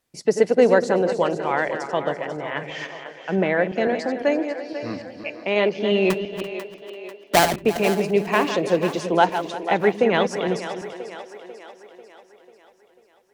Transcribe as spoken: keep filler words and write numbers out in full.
specifically works on this one car. It's called like a Nash American or something. Mm. And he, that became his new passion. So he just left everything else in